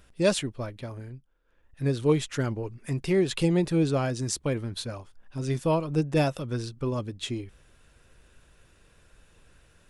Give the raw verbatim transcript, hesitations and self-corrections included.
"Yes," replied Calhoun, and his voice trembled, and tears came into his eyes in spite of himself, as he thought of the death of his beloved chief.